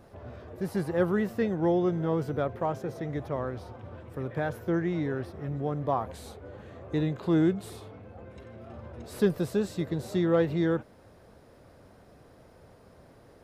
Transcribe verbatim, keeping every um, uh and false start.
This is everything Roland knows about processing guitars for the past thirty years in one box. It includes synthesis, you can see right here,